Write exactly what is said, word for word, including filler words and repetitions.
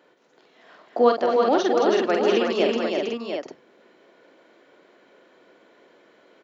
Котов может вырвать или нет?